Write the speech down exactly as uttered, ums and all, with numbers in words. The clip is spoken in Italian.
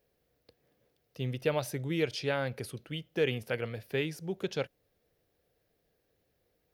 Ti invitiamo a seguirci anche su Twitter, Instagram e Facebook, cercando